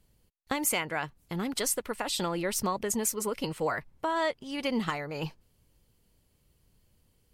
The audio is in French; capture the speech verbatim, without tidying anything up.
I'm Sandra, and I'm just the professional your small business was looking for. But you didn't hire me.